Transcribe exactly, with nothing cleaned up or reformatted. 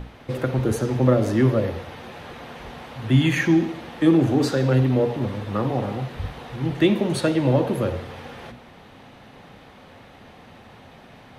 O que tá acontecendo com o Brasil, velho? Bicho, eu não vou sair mais de moto não, na moral. Não tem como sair de moto, velho.